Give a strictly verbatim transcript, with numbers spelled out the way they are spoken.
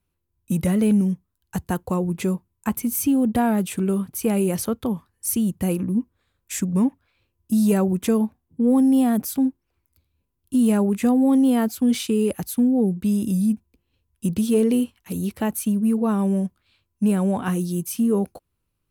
ìdálẹ́nu, àtakò àwùjọ àti tí ó dára jùlọ tí a yà sọ́tọ̀ sí ìta ìlú. Ṣùgbọ́n iyì àwùjọ wọn ní àtún iyì àwùjọ wọn ní àtún ṣe àtúnwò bí ìdíyelé àyíká ti wíwá wọn ní àwọn ààyè tí ọkọ̀